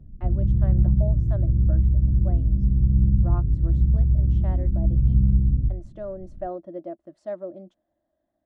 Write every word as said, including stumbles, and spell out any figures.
at which time the whole summit burst into flames. Rocks were split and shattered by the heat, and stones fell to the depth of several inches.